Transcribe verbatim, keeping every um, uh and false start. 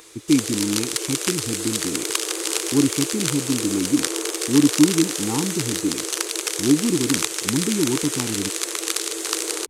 இட்டேஜில் உள்ள shuttle ஹெட்டின் delay. ஒரு shuttle ஹெட்டின் டிலேயில் ஒரு குழுவில் நான்கு ஹெட் டிலே. ஒவ்வொருவரும் முந்தைய ஓட்டக்காரரிடம்